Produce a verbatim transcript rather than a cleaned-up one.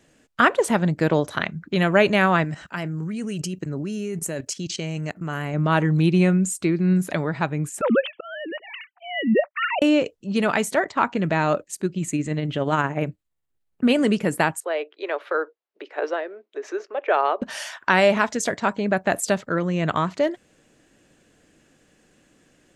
I'm just having a good old time. You know, right now I'm I'm really deep in the weeds of teaching my modern medium students, and we're having so I, you know, I start talking about spooky season in July, mainly because that's like, you know, for because I'm this is my job. I have to start talking about that stuff early and often.